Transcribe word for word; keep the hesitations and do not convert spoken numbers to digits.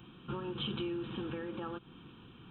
going to do some very delicate